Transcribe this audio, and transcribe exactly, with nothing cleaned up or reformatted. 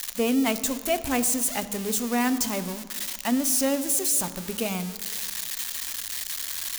Then they took their places at the little round table, and the service of supper began.